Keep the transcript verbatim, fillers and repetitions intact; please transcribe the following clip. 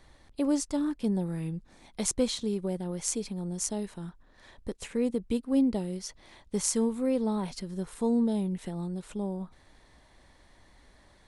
It was dark in the room, especially where they were sitting on the sofa, but through the big windows the silvery light of the full moon fell on the floor.